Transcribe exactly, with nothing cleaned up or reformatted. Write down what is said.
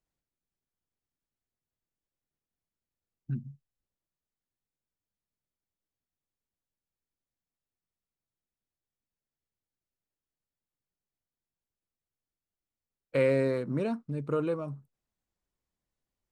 Eh, mira, no hay problema.